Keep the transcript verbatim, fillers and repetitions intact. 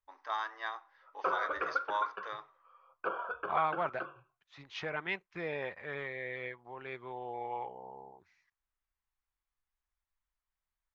montagna o fare degli sport? Ah, guarda, sinceramente eh, volevo